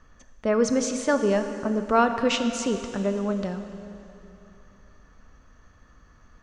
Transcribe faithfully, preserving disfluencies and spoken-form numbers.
There was Missy Sylvia on the broad cushioned seat under the window.